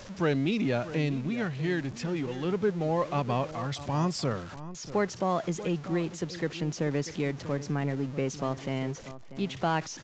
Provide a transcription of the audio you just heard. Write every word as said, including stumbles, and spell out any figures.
Brand Media, and we are here to tell you a little bit more about our sponsor. Sports Ball is a great subscription service geared towards minor league baseball fans. Each box